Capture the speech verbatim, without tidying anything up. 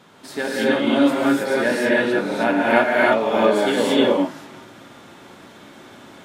I no es que s'hi hagi agendat cap al·legació.